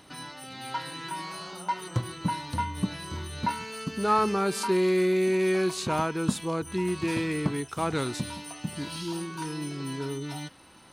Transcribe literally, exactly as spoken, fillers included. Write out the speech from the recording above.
Namaste Saraswati Devi Cuddles.